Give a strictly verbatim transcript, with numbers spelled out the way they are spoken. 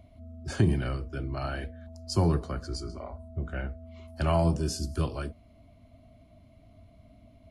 you know, then my solar plexus is off, okay? And all of this is built like